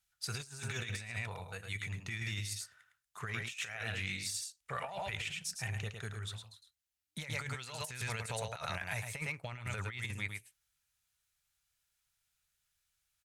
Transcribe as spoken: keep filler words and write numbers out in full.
So this is a good example that you can do these great strategies for all patients and get good results. Yeah, yeah good, good results is what it's all about. And I think one of the reasons we've